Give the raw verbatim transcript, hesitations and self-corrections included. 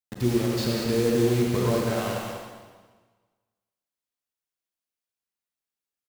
Do it on the same day every week, but right now,